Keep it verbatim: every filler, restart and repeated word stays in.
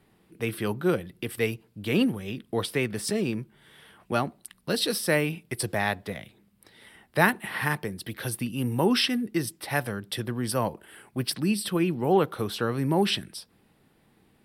they feel good. If they gain weight or stay the same, well, let's just say it's a bad day. That happens because the emotion is tethered to the result, which leads to a roller coaster of emotions.